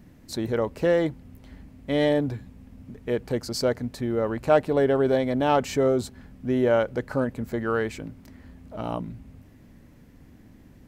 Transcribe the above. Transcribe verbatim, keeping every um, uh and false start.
So you hit OK, and it takes a second to uh, recalculate everything, and now it shows the, uh, the current configuration. Um,